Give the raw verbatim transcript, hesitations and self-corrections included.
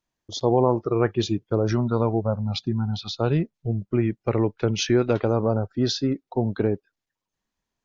Qualsevol altre requisit que la Junta de Govern estime necessari omplir per a l'obtenció de cada benefici concret.